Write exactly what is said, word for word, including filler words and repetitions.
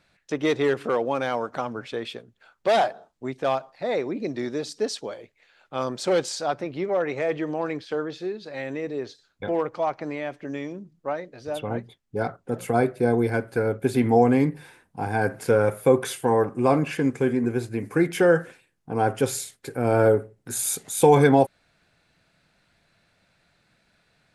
to get here for a one hour conversation. But we thought, hey, we can do this this way. Um, so it's, I think you've already had your morning services, and it is yeah. four o'clock in the afternoon, right? Is that that's right? right? Yeah, that's right. Yeah, we had a busy morning. I had uh, folks for lunch, including the visiting preacher, and I've just uh, saw him off